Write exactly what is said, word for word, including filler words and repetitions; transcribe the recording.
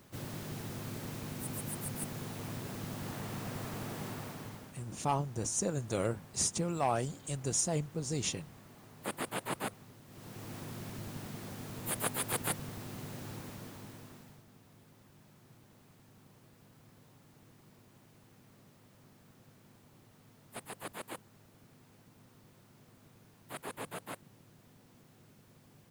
And found the cylinder still lying in the same position.